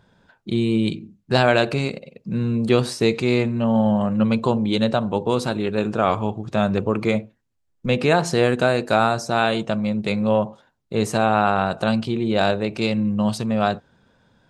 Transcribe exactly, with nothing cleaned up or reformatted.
Y la verdad que mm, yo sé que no, no me conviene tampoco salir del trabajo justamente porque me queda cerca de casa y también tengo esa tranquilidad de que no se me va